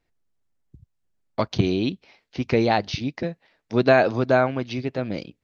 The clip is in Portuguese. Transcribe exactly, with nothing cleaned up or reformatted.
Ok, fica aí a dica. Vou dar, vou dar uma dica também.